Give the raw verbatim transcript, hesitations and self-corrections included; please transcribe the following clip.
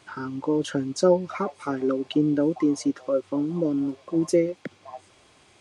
行過長洲黑牌路見到電視台訪問六姑姐